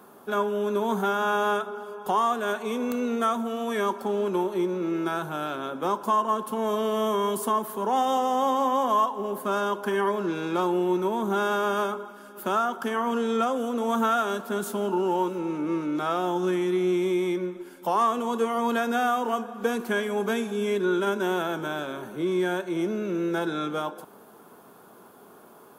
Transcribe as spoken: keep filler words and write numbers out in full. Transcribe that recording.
لونها قال إنه يقول إنها بقرة صفراء فاقع لونها فاقع لونها تسر الناظرين قالوا ادع لنا ربك يبين لنا ما هي إن البقر